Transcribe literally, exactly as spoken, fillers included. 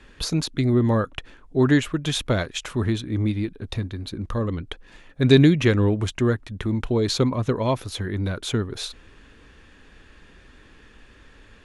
absence being remarked, orders were dispatched for his immediate attendance in Parliament, and the new general was directed to employ some other officer in that service.